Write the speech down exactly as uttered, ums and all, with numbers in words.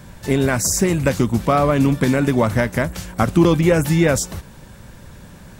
en la celda que ocupaba en un penal de Oaxaca, Arturo Díaz Díaz,